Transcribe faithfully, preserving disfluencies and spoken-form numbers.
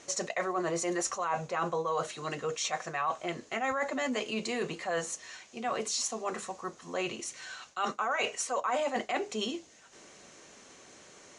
of everyone that is in this collab down below if you want to go check them out, and and I recommend that you do, because you know it's just a wonderful group of ladies. Um, all right, so I have an empty